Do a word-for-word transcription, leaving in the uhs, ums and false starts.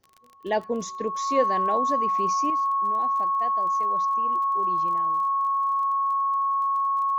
La construcció de nous edificis no ha afectat el seu estil original.